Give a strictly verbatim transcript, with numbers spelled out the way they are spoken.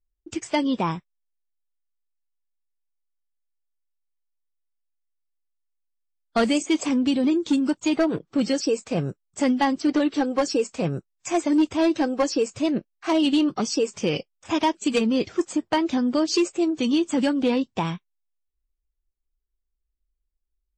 특성이다. 어데스 장비로는 긴급 제동 보조 시스템, 전방 추돌 경보 시스템, 차선 이탈 경보 시스템, 하이빔 어시스트, 사각지대 및 후측방 경보 시스템 등이 적용되어 있다.